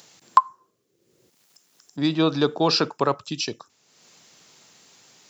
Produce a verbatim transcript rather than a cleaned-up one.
видео для кошек про птичек